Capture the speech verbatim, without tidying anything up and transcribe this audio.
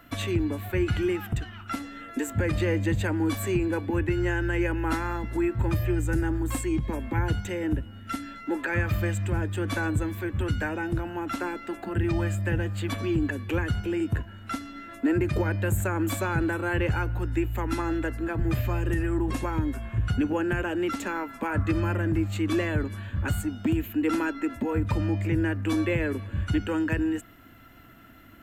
chimba fake lift ndisipejeje cha mutsinga body nyana ya mahaku ikonfuse na musipa bartender mugaya fest wacho tanza mfeto dalanga matatu kuri westera chipinga glad click nendikwata samsanda rare ako difamanda tingamufarire lupanga nibonala ni tough body mara ndichilero asi beef ndi madhi boy kumuklina dundero nitwanga